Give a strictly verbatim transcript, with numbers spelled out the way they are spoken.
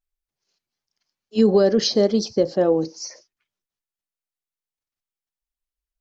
Yugar ucerrig tafawet.